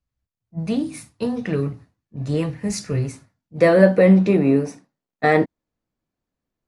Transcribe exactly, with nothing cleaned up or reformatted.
These include game histories, developer interviews, and